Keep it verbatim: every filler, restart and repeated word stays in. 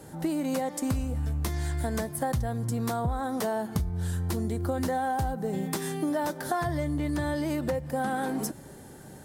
Piriati anatata mtima wanga kundikondabe ngakale ndinalibe kantu